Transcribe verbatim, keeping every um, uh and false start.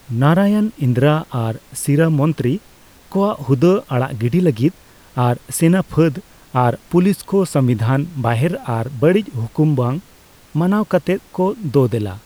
ᱱᱟᱨᱟᱭᱚᱱ ᱤᱱᱫᱤᱨᱟ ᱟᱨ ᱥᱤᱨᱟᱹ ᱢᱚᱱᱛᱨᱤ ᱠᱚᱣᱟᱜ ᱦᱩᱫᱟᱹ ᱟᱲᱟᱜ ᱜᱤᱰᱤ ᱞᱟᱹᱜᱤᱫ ᱟᱨ ᱥᱮᱱᱟᱯᱷᱟᱹᱫ ᱟᱨ ᱯᱩᱞᱤᱥ ᱠᱚ ᱥᱚᱝᱵᱤᱫᱷᱟᱱ ᱵᱟᱦᱮᱨ ᱟᱨ ᱵᱟᱹᱲᱤᱡ ᱦᱩᱠᱩᱢ ᱵᱟᱝ ᱢᱟᱱᱟᱣ ᱠᱟᱛᱮᱫ ᱠᱚ ᱫᱳᱼᱫᱮᱞᱟ ᱾